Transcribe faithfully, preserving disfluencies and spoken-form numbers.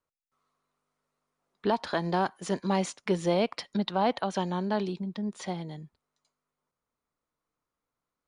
Blattränder sind meist gesägt mit weit auseinander liegenden Zähnen.